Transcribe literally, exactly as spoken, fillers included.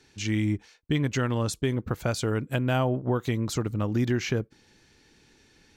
being a journalist, being a professor, and, and now working sort of in a leadership